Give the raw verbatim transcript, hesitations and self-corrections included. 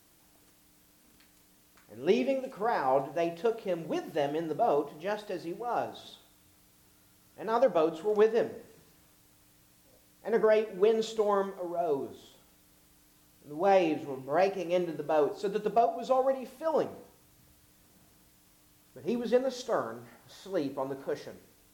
And leaving the crowd, they took him with them in the boat, just as he was. And other boats were with him. And a great windstorm arose. And the waves were breaking into the boat, so that the boat was already filling. But he was in the stern, asleep on the cushion.